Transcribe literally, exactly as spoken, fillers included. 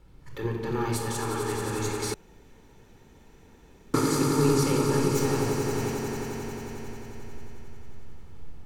Tynyttä naista samannäköiseksi. Kuin seitä itseään.